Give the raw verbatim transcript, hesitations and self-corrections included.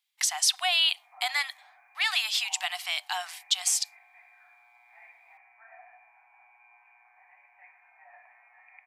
excess weight, and then really a huge benefit of just